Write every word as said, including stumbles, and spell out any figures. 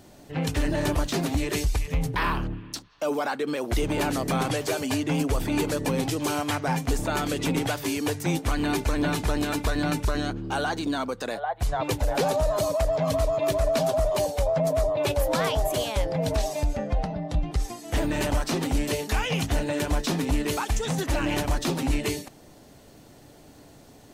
What I did me, Debbie and Obama, Jammy, Wafi, Meko, Mama, Missa, Mechidi, Bafi, Meti, Panya, Panya, Panya, Panya, Panya, Aladi Nabatre. It's my T M. And then I'm actually eating, and then I'm actually eating, and then I'm actually eating.